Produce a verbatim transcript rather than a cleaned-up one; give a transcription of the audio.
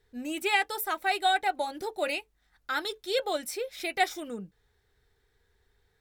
নিজে এত সাফাই গাওয়াটা বন্ধ করে আমি কি বলছি সেটা শুনুন!